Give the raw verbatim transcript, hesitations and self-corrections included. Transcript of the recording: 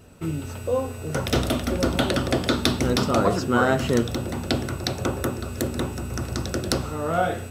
He's open. That's all right, smashing. All right.